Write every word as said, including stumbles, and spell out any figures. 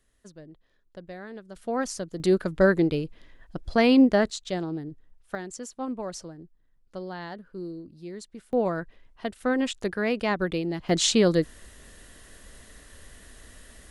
husband, the Baron of the Forests of the Duke of Burgundy, a plain Dutch gentleman, Francis von Borselen, the lad who, years before, had furnished the grey gabardine that had shielded